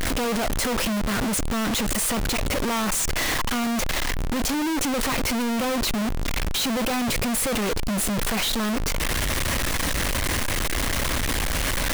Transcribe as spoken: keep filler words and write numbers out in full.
gave up talking about this branch of the subject at last, and, returning to the fact of the engagement, she began to consider it in some fresh light.